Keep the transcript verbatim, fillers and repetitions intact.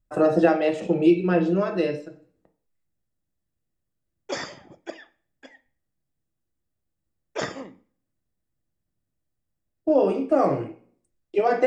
A França já mexe comigo, imagina uma dessa. Pô, então, eu até